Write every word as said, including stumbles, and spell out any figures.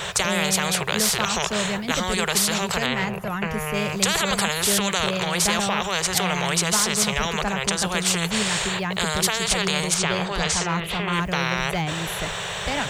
家人相处的时候，然后有的时候可能嗯，就是他们可能说了某一些话，或者是做了某一些事情，然后我们可能就是会去嗯，算是去联想，或者是去把